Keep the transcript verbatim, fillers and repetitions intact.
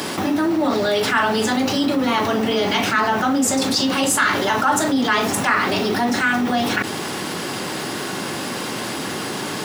ไม่ต้องห่วงเลยค่ะเรามีเจ้าหน้าที่ดูแลบนเรือนะคะแล้วก็มีเสื้อชูชีพให้ใส่แล้วก็จะมีไลฟ์การ์ดเนี่ยอยู่ข้างๆด้วยค่ะ